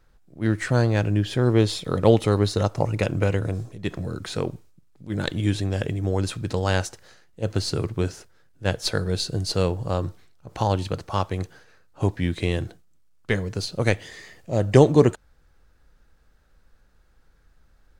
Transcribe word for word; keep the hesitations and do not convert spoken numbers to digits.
we were trying out a new service, or an old service that I thought had gotten better, and it didn't work. So we're not using that anymore. This will be the last episode with that service. And so um, apologies about the popping. Hope you can bear with us. Okay. Uh, don't go to